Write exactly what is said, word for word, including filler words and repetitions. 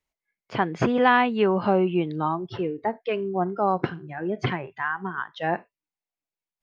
陳師奶要去元朗橋德徑搵個朋友一齊打麻雀